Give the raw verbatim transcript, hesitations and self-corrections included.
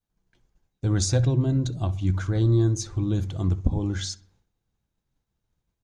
The resettlement of Ukrainians who lived on the Polish